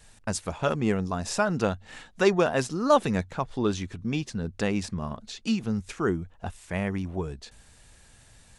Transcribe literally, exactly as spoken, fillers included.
As for Hermia and Lysander, they were as loving a couple as you could meet in a day's march, even through a fairy wood.